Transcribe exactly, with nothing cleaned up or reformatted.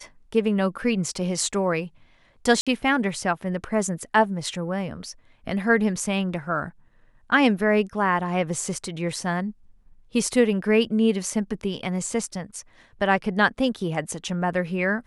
giving no credence to his story, till she found herself in the presence of Mister Williams, and heard him saying to her, "I am very glad I have assisted your son. He stood in great need of sympathy and assistance, but I could not think he had such a mother here,